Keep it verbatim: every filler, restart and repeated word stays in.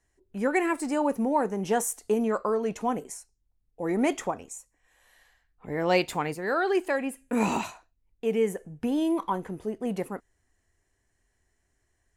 you're going to have to deal with more than just in your early twenties or your mid twenties or your late twenties or your early thirties. Ugh. It is being on completely different